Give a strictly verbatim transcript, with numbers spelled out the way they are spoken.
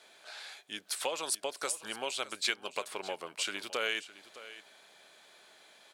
I tworząc podcast nie można być jednoplatformowym, czyli tutaj